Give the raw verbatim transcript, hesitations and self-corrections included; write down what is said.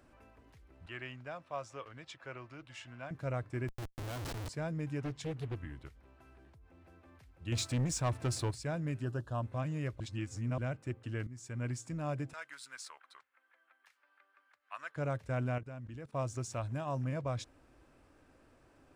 Gereğinden fazla öne çıkarıldığı düşünülen karaktere tepkiler sosyal medyada çığ gibi büyüdü. Geçtiğimiz hafta sosyal medyada kampanya yapmış diye Zinaler tepkilerini senaristin adeta gözüne soktu. Ana karakterlerden bile fazla sahne almaya başladı.